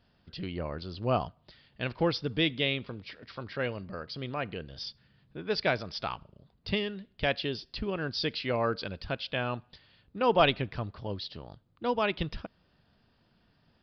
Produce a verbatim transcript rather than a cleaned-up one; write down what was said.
two yards as well. And, of course, the big game from from Treylon Burks. I mean, my goodness. This guy's unstoppable. ten catches, two hundred six yards, and a touchdown. Nobody could come close to him. Nobody can touch